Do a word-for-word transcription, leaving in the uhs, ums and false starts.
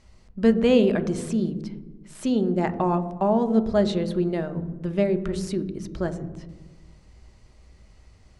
But they are deceived, seeing that of all the pleasures we know, the very pursuit is pleasant.